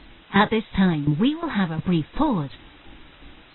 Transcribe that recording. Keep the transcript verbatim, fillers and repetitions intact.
At this time, we will have a brief pause.